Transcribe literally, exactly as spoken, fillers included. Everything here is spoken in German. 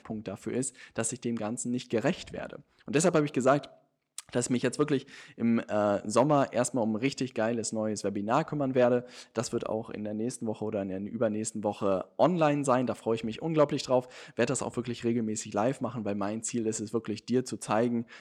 Punkt dafür ist, dass ich dem Ganzen nicht gerecht werde. Und deshalb habe ich gesagt, dass ich mich jetzt wirklich im äh, Sommer erstmal um ein richtig geiles neues Webinar kümmern werde. Das wird auch in der nächsten Woche oder in der übernächsten Woche online sein. Da freue ich mich unglaublich drauf. Werde das auch wirklich regelmäßig live machen, weil mein Ziel ist es wirklich, dir zu zeigen,